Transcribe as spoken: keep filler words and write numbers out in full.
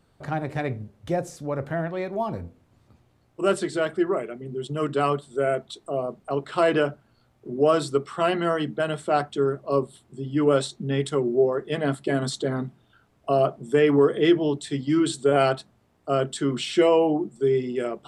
kind of kind of gets what apparently it wanted. Well, that's exactly right. I mean, there's no doubt that uh, al-Qaeda was the primary benefactor of the U S NATO war in Afghanistan. Uh, they were able to use that uh, to show the uh,